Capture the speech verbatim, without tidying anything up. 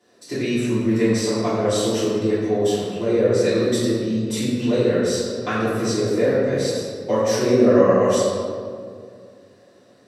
to be, from reading some other social media posts from players, it looks to be two players and a physiotherapist or trainer or, or